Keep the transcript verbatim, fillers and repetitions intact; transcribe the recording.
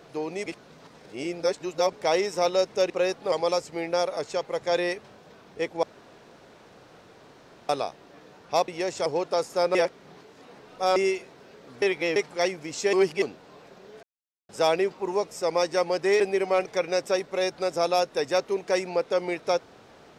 दोन्ही इंद्रधनुष्य काही झालं तर प्रयत्न आम्हालाच मिळणार अशा प्रकारे एक आला हा यश होत असताना काही विषय घेऊन जाणीवपूर्वक समाजामध्ये निर्माण करण्याचाही प्रयत्न झाला। त्याच्यातून काही मतं मिळतात।